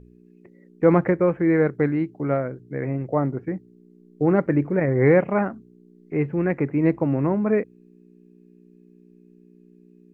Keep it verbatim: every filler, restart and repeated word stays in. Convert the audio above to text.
Yo más que todo soy de ver películas de vez en cuando, ¿sí? Una película de guerra es una que tiene como nombre